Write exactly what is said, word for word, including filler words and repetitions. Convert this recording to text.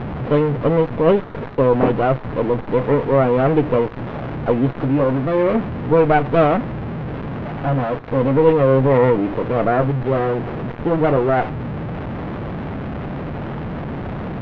things in this place, so my desk, it looks different where I am, because I used to be over there, way back there, and I put everything over, we took out all the junk, still got a lot